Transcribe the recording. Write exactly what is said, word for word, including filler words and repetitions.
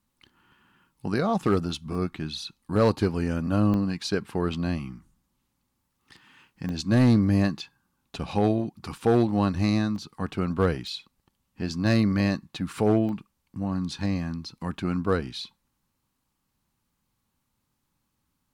Well, the author of this book is relatively unknown except for his name. And his name meant to hold, to fold one's hands or to embrace. His name meant to fold one's hands or to embrace.